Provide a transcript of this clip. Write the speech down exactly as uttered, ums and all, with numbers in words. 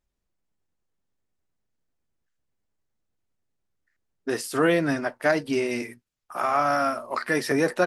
De Strain en la calle. Ah, ok, sería el